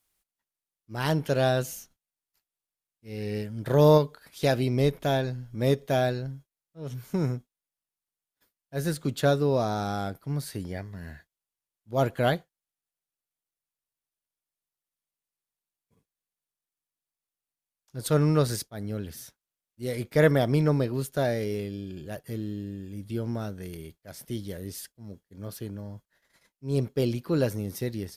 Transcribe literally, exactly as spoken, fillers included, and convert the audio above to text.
mantras, eh, rock, heavy metal, metal. ¿Has escuchado a, cómo se llama? Warcry. Son unos españoles. Y, y créeme, a mí no me gusta el, la- el idioma de Castilla. Es como que no sé, no. Ni en películas ni en series.